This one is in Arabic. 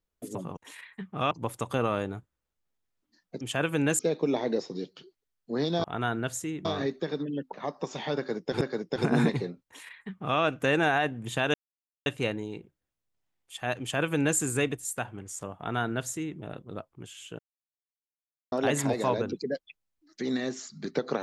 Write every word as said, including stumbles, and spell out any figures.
بفتقر- اه بفتقرها هنا. مش عارف الناس. هتلاقي كل حاجة يا صديقي، وهنا انا عن نفسي ما. هيتاخد منك حتى صحتك، هتتاخد منك هنا. اه انت هنا قاعد مش عارف يعني. مش عارف مش عارف الناس ازاي بتستحمل الصراحة. انا عن نفسي ما... لا مش اقول لك عايز حاجة على قد مقابل. كده، في ناس بتكره